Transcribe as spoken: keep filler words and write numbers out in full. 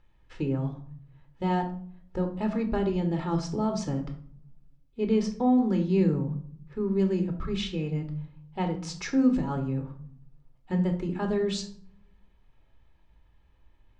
feel that, though everybody in the house loves it, it is only you who really appreciate it at its true value, and that the others